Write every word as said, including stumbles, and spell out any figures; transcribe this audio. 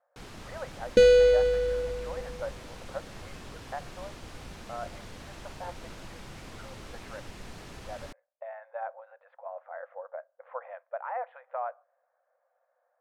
Really, I think they actually really enjoyed it. I think the presentation was excellent. Uh, it's just the fact that he didn't prove the trick together, and that was a disqualifier for, but, for him. But I actually thought